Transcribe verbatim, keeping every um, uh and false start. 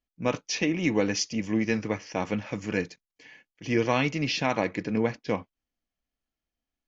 Mae'r teulu welais di flwyddyn ddiwethaf yn hyfryd, felly rhaid i ni siarad gyda nhw eto.